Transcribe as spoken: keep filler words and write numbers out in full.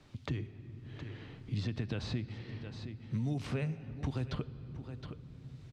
Ils étaient assez mauvais pour être, pour être